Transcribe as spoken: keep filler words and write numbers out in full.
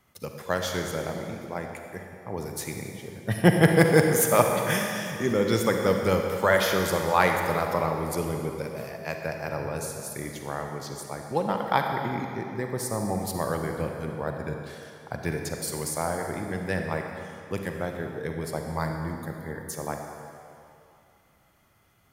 the pressures that I mean, like, I was a teenager. So, you know, just like the, the pressures of life that I thought I was dealing with at, at that adolescent stage where I was just like, well, no, I, I, there were some moments in my early adulthood where I did a, I did attempt suicide, but even then, like, looking back, it, it was like minute compared to like